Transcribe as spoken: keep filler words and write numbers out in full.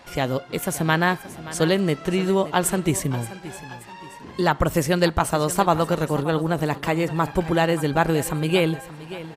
Esta semana, solemne triduo al Santísimo. La procesión del pasado sábado, que recorrió algunas de las calles más populares del barrio de San Miguel,